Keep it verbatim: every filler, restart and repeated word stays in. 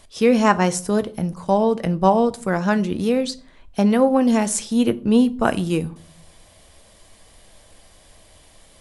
Here have I stood and called and bawled for a hundred years, and no one has heeded me but you.